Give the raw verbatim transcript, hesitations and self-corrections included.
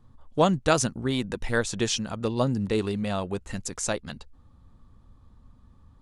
One doesn't read the Paris edition of the London Daily Mail with tense excitement.